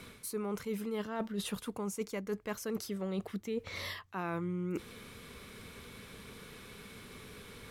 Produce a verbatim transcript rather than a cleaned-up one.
se montrer vulnérable, surtout qu'on sait qu'il y a d'autres personnes qui vont écouter. Euh,